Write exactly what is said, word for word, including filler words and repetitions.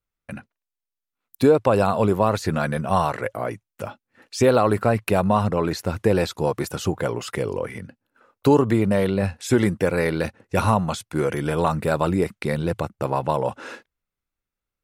Työpaja oli varsinainen aarreaitta. Siellä oli kaikkea mahdollista teleskoopista sukelluskelloihin. Turbiineille, sylintereille ja hammaspyörille lankeava liekkeen lepattava valo